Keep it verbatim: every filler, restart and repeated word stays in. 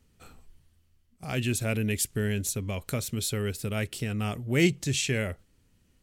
I just had an experience about customer service that I cannot wait to share.